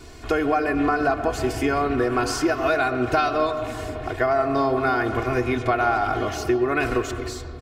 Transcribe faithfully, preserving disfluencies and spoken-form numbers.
Estoy igual en mala posición, demasiado adelantado. Acaba dando una importante kill para los tiburones ruskis.